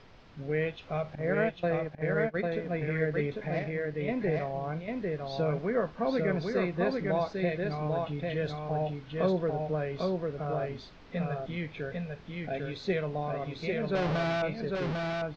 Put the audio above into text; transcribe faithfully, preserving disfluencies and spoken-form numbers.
which apparently, which apparently recently here the patent here the ended on. Ended on. So we are probably so going to see this lock technology just all over the place, over the place um, in the future. In the future, uh, you see it a lot. Uh, on you see it a lot.